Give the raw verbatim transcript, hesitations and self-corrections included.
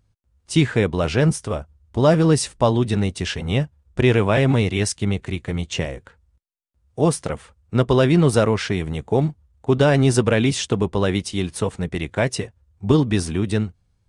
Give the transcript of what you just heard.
Тихое блаженство плавилось в полуденной тишине, прерываемой резкими криками чаек. Остров, наполовину заросший ивняком, куда они забрались, чтобы половить ельцов на перекате, был безлюден,